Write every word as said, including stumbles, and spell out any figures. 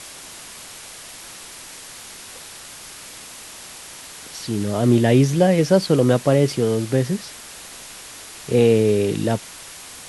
Si no, a mí la isla esa solo me apareció dos veces. Eh, la